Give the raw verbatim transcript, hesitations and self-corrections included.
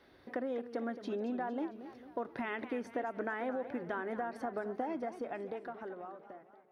करें, एक चम्मच चीनी डालें और फेंट के इस तरह बनाएं, वो फिर दानेदार सा बनता है जैसे अंडे का हलवा होता है।